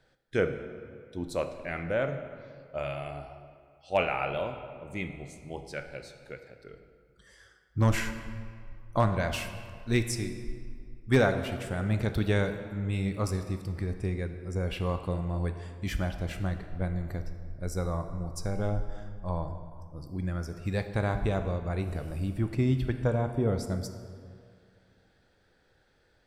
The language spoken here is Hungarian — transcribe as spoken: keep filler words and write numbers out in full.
Több tucat ember uh, halála a Wim Hof módszerhez köthető. Nos, András, léci, világosíts fel minket, ugye mi azért hívtunk ide téged az első alkalommal, hogy ismertess meg bennünket ezzel a módszerrel, a, az úgynevezett hidegterápiával, bár inkább ne hívjuk így, hogy terápia, azt nem...